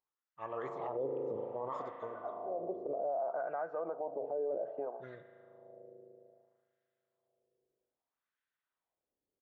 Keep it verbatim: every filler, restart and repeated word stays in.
على بقيه الحالات لو ناخد القرار ده. بص انا أنا عايز اقول لك برضه حاجه اخيره. مم.